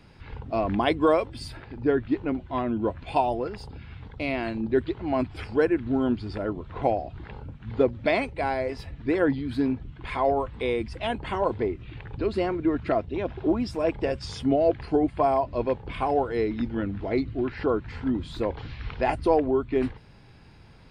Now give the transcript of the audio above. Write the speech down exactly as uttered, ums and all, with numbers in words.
uh, my grubs. They're getting them on Rapalas, and they're getting them on threaded worms, as I recall. The bank guys, they are using power eggs and power bait. Those Amador trout, they have always liked that small profile of a power egg, either in white or chartreuse. So that's all working.